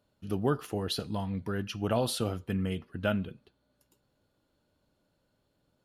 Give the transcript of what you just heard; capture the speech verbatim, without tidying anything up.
The workforce at Longbridge would also have been made redundant.